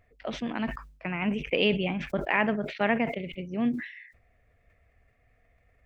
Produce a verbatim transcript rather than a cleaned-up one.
اصلا انا ك- كان عندي اكتئاب يعني، فكنت قاعده بتفرج على التلفزيون